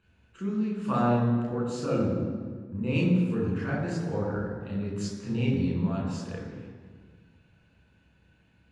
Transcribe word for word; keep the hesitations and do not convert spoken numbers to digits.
Truly fine Port Salut, named for the Trappist order and its Canadian monastery.